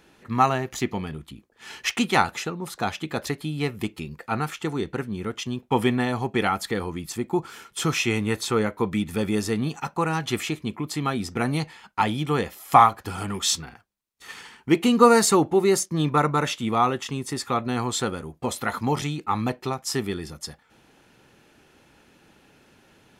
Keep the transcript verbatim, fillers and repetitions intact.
Malé připomenutí. Škyťák Šelmovská štika třetí je viking a navštěvuje první ročník povinného pirátského výcviku, což je něco jako být ve vězení, akorát, že všichni kluci mají zbraně a jídlo je fakt hnusné. Vikingové jsou pověstní barbarští válečníci z chladného severu, postrach moří a metla civilizace.